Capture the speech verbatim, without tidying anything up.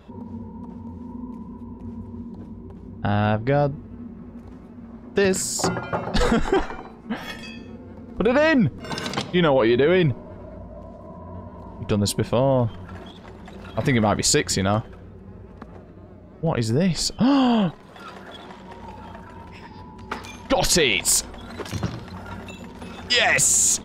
I've got this. Put it in! You know what you're doing. You've done this before. I think it might be six, you know. What is this? Oh! Got it! Yes!